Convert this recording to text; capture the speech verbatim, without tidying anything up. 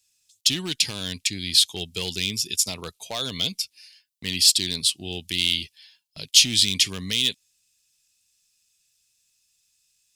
do return to the school buildings. It's not a requirement. Many students will be uh, choosing to remain at